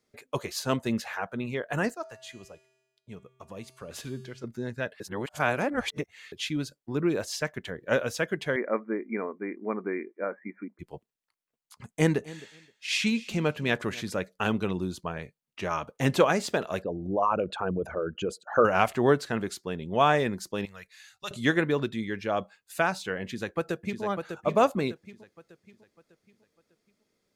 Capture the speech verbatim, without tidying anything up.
okay, something's happening here. And I thought that she was like, you know, a vice president or something like that. I understand that she was literally a secretary, a, a secretary of the, you know, the one of the uh, C-suite people. And, and she came up to me afterwards. She's like, I'm going to lose my job. And so I spent like a lot of time with her, just her afterwards, kind of explaining why and explaining like, look, you're going to be able to do your job faster. And she's like, but the people, like, on, but the people above me, the people, but the people, but the people, but the people.